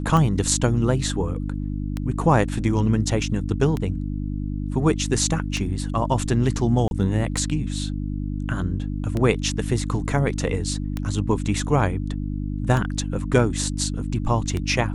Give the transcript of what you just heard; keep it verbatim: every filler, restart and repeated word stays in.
kind of stone lacework required for the ornamentation of the building, for which the statues are often little more than an excuse, and of which the physical character is, as above described, that of ghosts of departed shafts.